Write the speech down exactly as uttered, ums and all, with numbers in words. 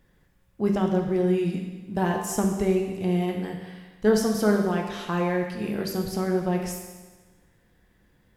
We thought that really that something in, there was some sort of like hierarchy or some sort of like